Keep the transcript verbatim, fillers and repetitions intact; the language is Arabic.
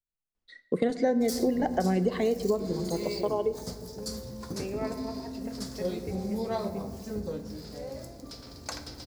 وفي ناس لا، ان هي تقول لا، ما هي دي حياتي برضه، ما انتوا هتأثروا عليها. يا جماعه ما حدش يتدخل في تربيه الناس.